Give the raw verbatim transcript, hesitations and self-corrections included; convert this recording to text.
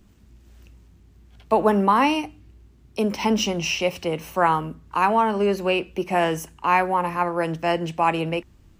But when my intention shifted from, I want to lose weight because I want to have a revenge body and make